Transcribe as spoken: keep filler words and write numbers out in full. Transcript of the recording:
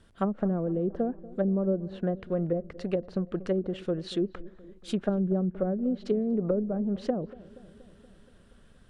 Half an hour later, when Mother de Smet went back to get some potatoes for the soup, she found Jan proudly steering the boat by himself.